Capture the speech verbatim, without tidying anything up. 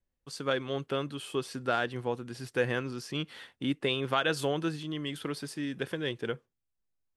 Você vai montando sua cidade em volta desses terrenos assim, e tem várias ondas de inimigos pra você se defender, entendeu?